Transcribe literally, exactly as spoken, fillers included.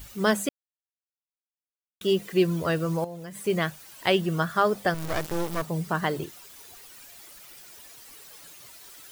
ꯃꯁꯤ ꯒꯤ ꯀ꯭ꯔꯤꯝ ꯑꯣꯏꯕ ꯃꯑꯣꯡ ꯑꯁꯤꯅ ꯑꯩꯒꯤ ꯃꯍꯥꯎ ꯇꯪꯕ ꯑꯗꯨ ꯃꯄꯨꯡ ꯐꯥꯍꯜꯂꯤ꯫